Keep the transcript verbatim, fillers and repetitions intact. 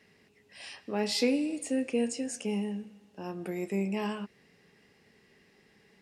My sheets against your skin, I'm breathing out.